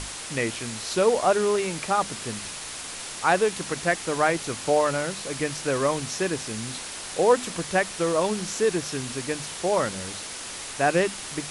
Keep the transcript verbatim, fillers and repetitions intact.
nations so utterly incompetent either to protect the rights of foreigners against their own citizens or to protect their own citizens against foreigners, that it